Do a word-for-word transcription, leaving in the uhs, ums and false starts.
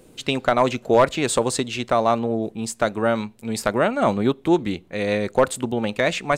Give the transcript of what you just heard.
tem o canal de corte, é só você digitar lá no Instagram, no Instagram não, no YouTube, é, Cortes do Blumencast, mas